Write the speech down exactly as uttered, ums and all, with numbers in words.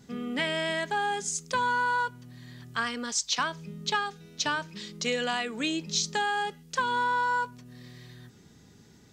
never stop. I must chuff, chuff, chuff till I reach the top.